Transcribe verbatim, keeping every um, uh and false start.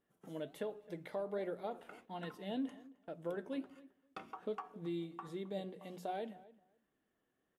I'm going to tilt the carburetor up on its end, up vertically, hook the Z-bend inside,